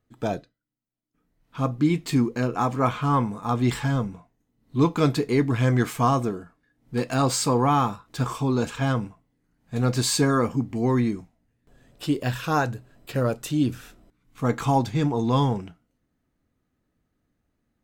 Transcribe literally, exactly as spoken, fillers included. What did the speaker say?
bad. Habitu el Avraham avichem. Look unto Abraham your father, ve'el Sarah techolechem, and unto Sarah who bore you. Ki echad kerativ, for I called him alone.